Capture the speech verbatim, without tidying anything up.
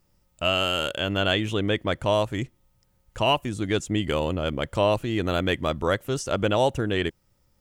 Uh, and then I usually make my coffee. Coffee's what gets me going. I have my coffee, and then I make my breakfast. I've been alternating